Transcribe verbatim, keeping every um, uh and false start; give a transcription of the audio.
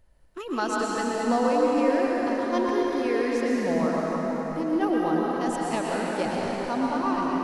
I must have been flowing here a hundred years and more, and no one has ever yet come by.